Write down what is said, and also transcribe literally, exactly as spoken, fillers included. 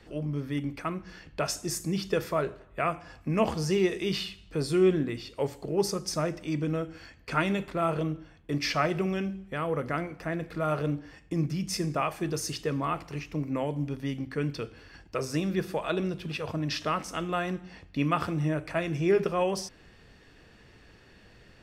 oben bewegen kann. Das ist nicht der Fall. Ja? Noch sehe ich persönlich auf großer Zeitebene keine klaren Entscheidungen, ja, oder keine klaren Indizien dafür, dass sich der Markt Richtung Norden bewegen könnte. Das sehen wir vor allem natürlich auch an den Staatsanleihen. Die machen hier kein Hehl draus.